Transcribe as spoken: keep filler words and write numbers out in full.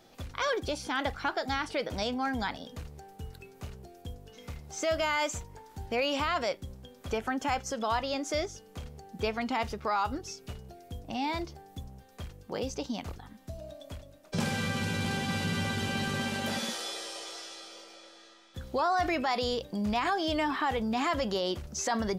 I would have just found a Crockett Master that made more money. So guys, there you have it. Different types of audiences, different types of problems, and ways to handle them. Well, everybody, now you know how to navigate some of the